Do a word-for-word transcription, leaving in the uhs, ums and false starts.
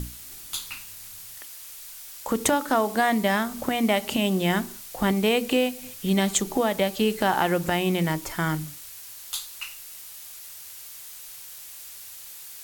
Kutoka Uganda kwenda Kenya kwa ndege inachukua dakika arobaini na tano.